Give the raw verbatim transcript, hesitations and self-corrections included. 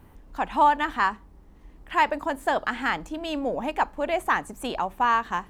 ขอโทษนะคะใครเป็นคนเสิร์ฟอาหารที่มีหมูให้กับผู้โดยสารสิบสี่อัลฟาคะ